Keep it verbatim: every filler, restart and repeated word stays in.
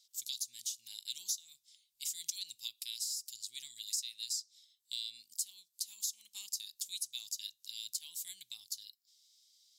forgot to mention that. And also, if you're enjoying the podcast, because we don't really say this, um, tell tell someone about it, tweet about it, uh, tell a friend about it.